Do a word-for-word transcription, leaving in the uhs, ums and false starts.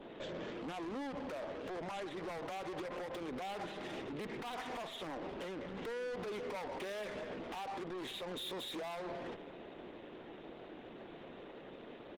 na luta por mais igualdade de oportunidades, de participação em toda e qualquer atribuição social